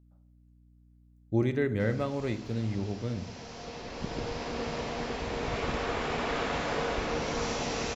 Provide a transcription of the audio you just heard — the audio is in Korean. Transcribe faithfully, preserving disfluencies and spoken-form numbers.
우리를 멸망으로 이끄는 유혹은